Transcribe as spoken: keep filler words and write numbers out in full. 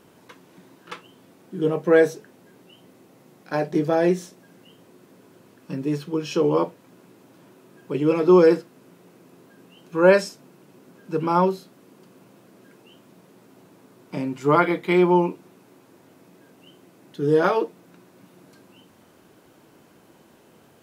you're gonna press add device, and this will show up. What you're gonna do is press the mouse and drag a cable to the out,